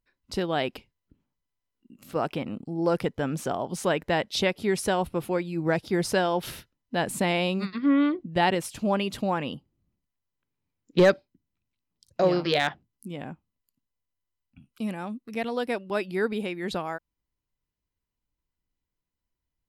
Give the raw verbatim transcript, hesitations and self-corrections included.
to like fucking look at themselves. Like that check yourself before you wreck yourself, that saying, mm-hmm. that is twenty twenty. Yep. Oh, yeah. Yeah. You know, we got to look at what your behaviors are.